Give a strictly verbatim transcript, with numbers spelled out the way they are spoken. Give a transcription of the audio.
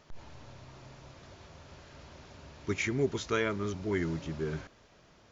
почему постоянно сбои у тебя